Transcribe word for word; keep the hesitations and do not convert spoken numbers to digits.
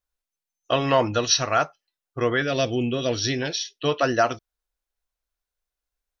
El nom del serrat prové de l'abundor d'alzines tot al llarg.